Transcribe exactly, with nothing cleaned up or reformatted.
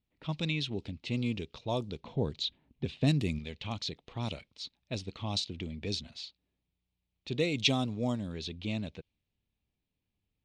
Companies will continue to clog the courts defending their toxic products as the cost of doing business. Today, John Warner is again at the